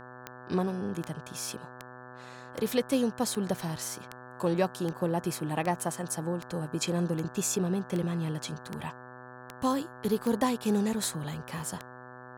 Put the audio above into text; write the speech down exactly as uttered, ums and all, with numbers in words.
ma non di tantissimo. Riflettei un po' sul da farsi, con gli occhi incollati sulla ragazza senza volto, avvicinando lentissimamente le mani alla cintura. Poi ricordai che non ero sola in casa.